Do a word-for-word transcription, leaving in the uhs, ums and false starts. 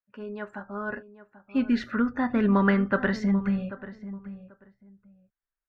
pequeño favor y disfruta del momento presente.